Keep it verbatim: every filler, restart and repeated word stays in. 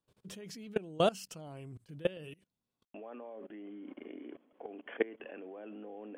It takes even less time today. One of the concrete and well-known